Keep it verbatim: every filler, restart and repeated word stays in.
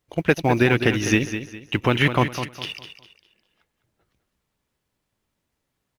complètement délocalisé du point de vue quantique.